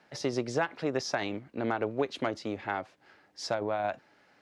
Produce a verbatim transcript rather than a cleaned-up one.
This is exactly the same no matter which motor you have. So uh,